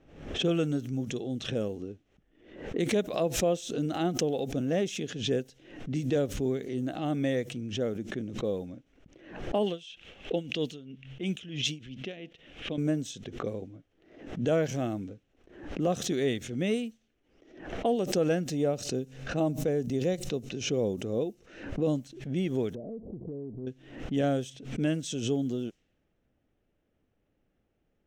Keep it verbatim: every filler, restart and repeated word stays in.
zullen het moeten ontgelden. Ik heb alvast een aantal op een lijstje gezet die daarvoor in aanmerking zouden kunnen komen. Alles om tot een inclusiviteit van mensen te komen. Daar gaan we. Lacht u even mee? Alle talentenjachten gaan per direct op de schroothoop, want wie wordt uitgegeven? Juist mensen zonder